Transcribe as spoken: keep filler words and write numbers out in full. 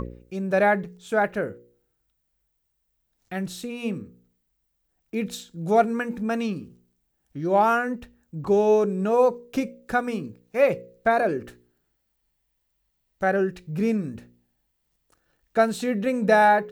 in the red sweater and see him. It's government money. You aren't go no kick coming. Hey, Perrault. Perrault grinned. Considering that